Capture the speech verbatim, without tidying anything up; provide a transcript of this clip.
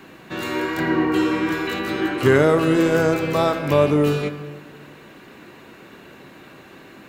Carrying my mother